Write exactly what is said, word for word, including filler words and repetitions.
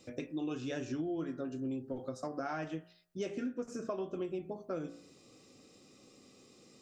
a tecnologia ajuda, então diminui um pouco a saudade. E aquilo que você falou também que é importante.